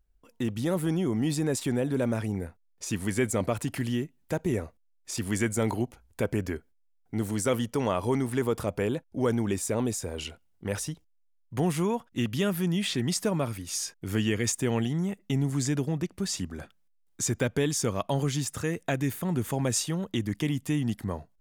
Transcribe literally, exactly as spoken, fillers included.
Et bienvenue au Musée national de la Marine. Si vous êtes un particulier, tapez un. Si vous êtes un groupe, tapez deux. Nous vous invitons à renouveler votre appel ou à nous laisser un message. Merci. Bonjour et bienvenue chez Mister Marvis. Veuillez rester en ligne et nous vous aiderons dès que possible. Cet appel sera enregistré à des fins de formation et de qualité uniquement.